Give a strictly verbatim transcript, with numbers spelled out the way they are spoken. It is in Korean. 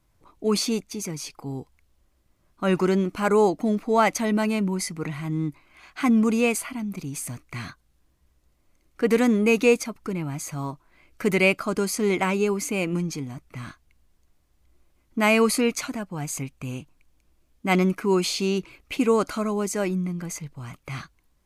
옷이 찢어지고 얼굴은 바로 공포와 절망의 모습을 한 한 무리의 사람들이 있었다. 그들은 내게 접근해 와서 그들의 겉옷을 나의 옷에 문질렀다. 나의 옷을 쳐다보았을 때 나는 그 옷이 피로 더러워져 있는 것을 보았다.